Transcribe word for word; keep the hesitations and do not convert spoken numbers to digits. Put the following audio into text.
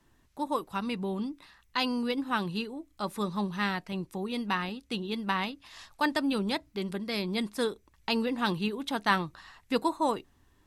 Quốc hội khóa mười bốn, anh Nguyễn Hoàng Hữu ở phường Hồng Hà, thành phố Yên Bái, tỉnh Yên Bái, quan tâm nhiều nhất đến vấn đề nhân sự. Anh Nguyễn Hoàng Hữu cho rằng việc Quốc hội